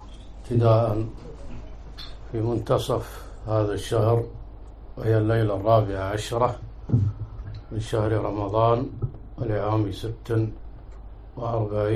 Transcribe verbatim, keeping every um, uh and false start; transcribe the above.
ابتداء في منتصف هذا الشهر، وهي الليلة الرابعة عشرة من شهر رمضان لعام ست وأربعين